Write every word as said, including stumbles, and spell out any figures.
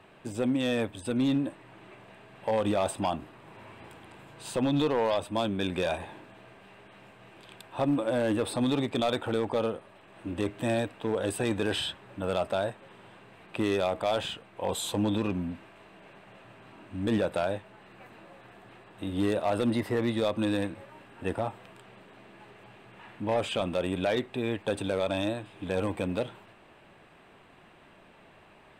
ज़मीन और ये आसमान, समुद्र और आसमान मिल गया है। हम जब समुद्र के किनारे खड़े होकर देखते हैं तो ऐसा ही दृश्य नज़र आता है कि आकाश और समुद्र मिल जाता है। ये आज़म जी थे अभी जो आपने देखा, बहुत शानदार। ये लाइट टच लगा रहे हैं लहरों के अंदर।